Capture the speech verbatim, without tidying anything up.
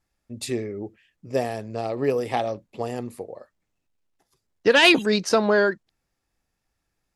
to than uh, really had a plan for. Did I read somewhere